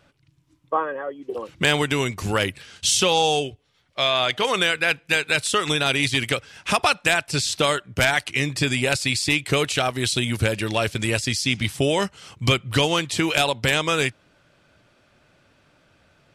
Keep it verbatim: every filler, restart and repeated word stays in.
Fine. How are you doing? Man, we're doing great. So uh, going there, that, that that's certainly not easy to go. How about that to start back into the S E C? Coach, obviously you've had your life in the S E C before, but going to Alabama, they